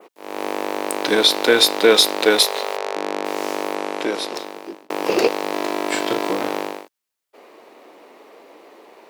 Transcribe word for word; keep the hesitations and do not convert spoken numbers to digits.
Тест, тест, тест, тест. Тест. Что такое?